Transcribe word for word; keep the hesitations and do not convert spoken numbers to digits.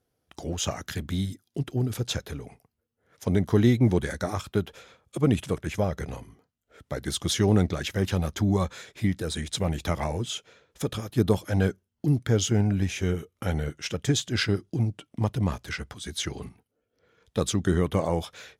Großer Akribie und ohne Verzettelung. Von den Kollegen wurde er geachtet, aber nicht wirklich wahrgenommen. Bei Diskussionen gleich welcher Natur hielt er sich zwar nicht heraus, vertrat jedoch eine unpersönliche, eine statistische und mathematische Position. Dazu gehörte auch,